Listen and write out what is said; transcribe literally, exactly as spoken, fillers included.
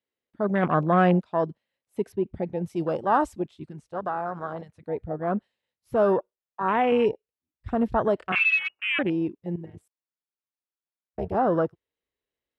program online called Six-Week Pregnancy Weight Loss, which you can still buy online. It's a great program. So I kind of felt like I'm pretty in this. I go like